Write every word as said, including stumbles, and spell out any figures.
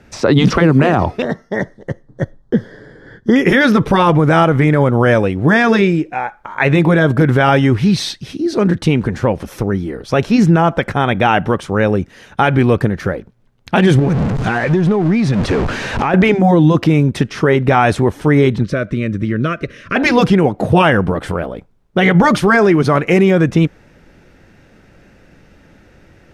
So you trade him now. Here's the problem with Ottavino and Raley. Raley, uh, I think, would have good value. He's he's under team control for three years. Like, he's not the kind of guy, Brooks Raley, I'd be looking to trade. I just wouldn't. Uh, there's no reason to. I'd be more looking to trade guys who are free agents at the end of the year. Not. I'd be looking to acquire Brooks Raley. Like, if Brooks Raley was on any other team,